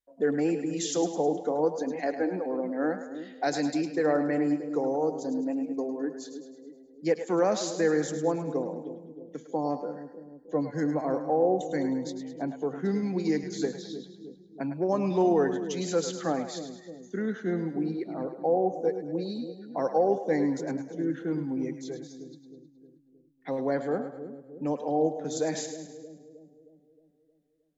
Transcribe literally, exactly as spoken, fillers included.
There may be so-called gods in heaven or on earth, as indeed there are many gods and many lords. Yet for us there is one God, the Father, from whom are all things and for whom we exist, and one Lord, Jesus Christ, through whom we are all th- we are all things and through whom we exist. However, not all possess